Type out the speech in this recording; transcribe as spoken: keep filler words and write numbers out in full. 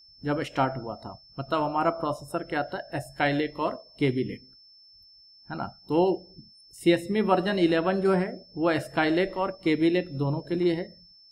जब स्टार्ट हुआ था, मतलब हमारा प्रोसेसर क्या था, स्काईलेक और केवी लेक, है ना। तो C S M E version eleven जो है वो स्काईलेक और केवी लेक दोनों के लिए है,